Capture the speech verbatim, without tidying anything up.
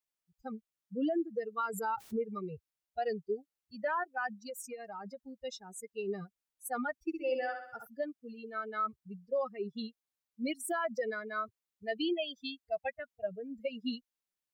कथं बुलंद दरवाजा निर्ममे, परन्तु इदार राज्यस्य राजपूतशासकेन समर्थितेन अफ्गन कुलीनानां विद्रोहैः मिर्जा जनानां नवीनैः कपटप्रबन्धैः